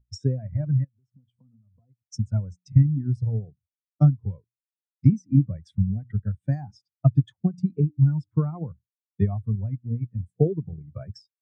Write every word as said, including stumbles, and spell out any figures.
say I haven't had this much fun on a bike since I was ten years old, unquote. These e-bikes from Lectric are fast, up to twenty-eight miles per hour. They offer lightweight and foldable e-bikes,